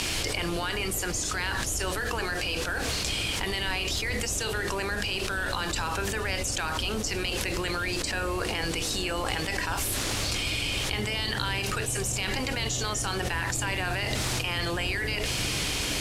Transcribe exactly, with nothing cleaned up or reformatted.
and one in some scrap silver glimmer paper. And then I adhered the silver glimmer paper on top of the red stocking to make the glimmery toe and the heel and the cuff. And then I put some Stampin' Dimensionals on the back side of it and layered it